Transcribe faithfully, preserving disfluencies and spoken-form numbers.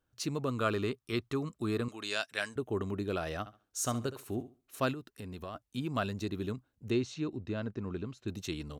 പശ്ചിമബംഗാളിലെ ഏറ്റവും ഉയരം കൂടിയ രണ്ട് കൊടുമുടികളായ സന്ദക്ഫു, ഫലുത് എന്നിവ ഈ മലഞ്ചെരിവിലും ദേശീയോദ്യാനത്തിനുള്ളിലും സ്ഥിതി ചെയ്യുന്നു.